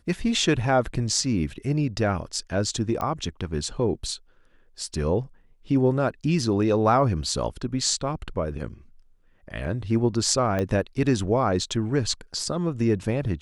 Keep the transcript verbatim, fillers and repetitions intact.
If he should have conceived any doubts as to the object of his hopes, still he will not easily allow himself to be stopped by them, and he will decide that it is wise to risk some of the advantages